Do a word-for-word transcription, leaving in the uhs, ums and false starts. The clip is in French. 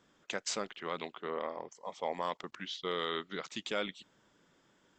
quatre cinq, tu vois, donc euh, un, un format un peu plus euh, vertical qui